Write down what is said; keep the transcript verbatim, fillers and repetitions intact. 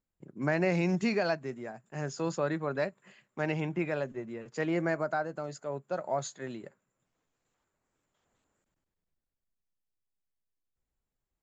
मैंने हिंट ही गलत दे दिया, सो सॉरी फॉर दैट। मैंने हिंट ही गलत दे दिया। चलिए मैं बता देता हूँ इसका उत्तर, ऑस्ट्रेलिया।